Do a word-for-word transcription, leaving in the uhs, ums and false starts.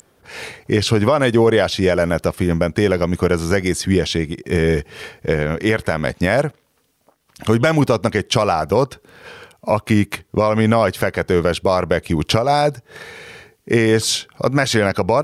És hogy van egy óriási jelenet a filmben, tényleg, amikor ez az egész hülyeség ö, ö, értelmet nyer, hogy bemutatnak egy családot, akik valami nagy feketőves barbecue család, és ott mesélnek a